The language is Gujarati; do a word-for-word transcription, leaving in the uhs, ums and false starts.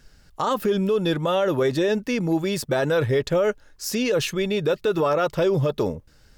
આ ફિલ્મનું નિર્માણ વૈજયંતી મૂવીઝ બેનર હેઠળ સી. અશ્વિની દત્ત દ્વારા થયું હતું.